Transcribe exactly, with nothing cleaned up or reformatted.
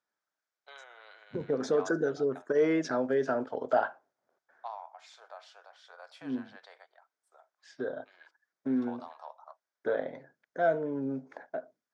嗯，有时候真的是了解了。非常非常头大。哦，是的是的是的，确实嗯。是这个样子。是，嗯，头嗯，疼头疼。对，但呃